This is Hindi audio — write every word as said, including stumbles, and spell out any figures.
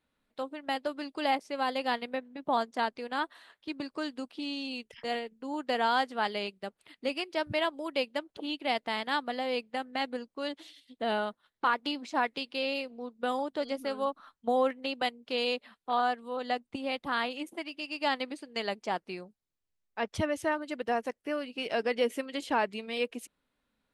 तो फिर मैं तो बिल्कुल ऐसे वाले गाने में भी पहुंच जाती हूँ ना, कि बिल्कुल दुखी दर, दूर दराज वाले एकदम। लेकिन जब मेरा मूड एकदम ठीक रहता है ना, मतलब एकदम मैं बिल्कुल आ, पार्टी शार्टी के मूड में हूँ, तो जैसे हम्म। वो मोरनी बन के और वो लगती है ठाई, इस तरीके के गाने भी सुनने लग जाती हूँ। अच्छा, वैसे आप मुझे बता सकते हो कि अगर जैसे मुझे शादी में या किसी